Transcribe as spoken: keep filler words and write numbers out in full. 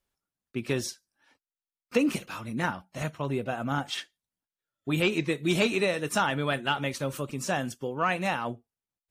because thinking about it now, they're probably a better match. We hated it. We hated it at the time. We went, that makes no fucking sense. But right now,